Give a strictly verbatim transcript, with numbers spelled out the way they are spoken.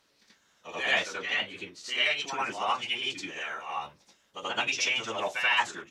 Okay, so again, you can stay on each one as long as you need to there. Um, but let me change a little faster